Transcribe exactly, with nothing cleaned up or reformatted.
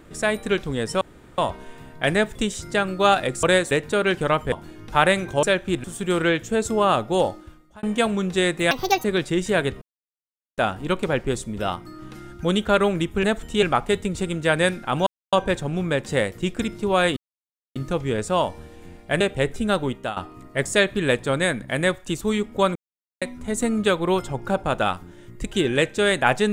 사이트를 통해서 엔에프티 시장과 엑스월의 레저를 결합해 발행 거래피 수수료를 최소화하고 환경 문제에 대한 해결책을 제시하겠다, 이렇게 발표했습니다. 모니카 롱 리플 엔에프티엘 마케팅 책임자는 암호화폐 전문 매체 디크립트와의 인터뷰에서 엔에프티에 베팅하고 있다. 엑스알피 레저는 엔에프티 소유권 태생적으로 적합하다. 특히 레저의 낮은